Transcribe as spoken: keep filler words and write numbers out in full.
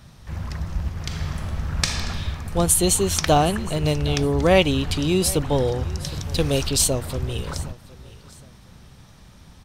Once this is done, and then you're ready to use the bowl to make yourself a meal.